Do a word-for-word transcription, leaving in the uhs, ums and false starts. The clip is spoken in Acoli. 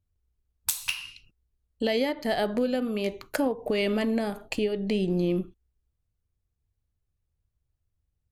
Layata abula mit ka okwer manok ki odi i nyim.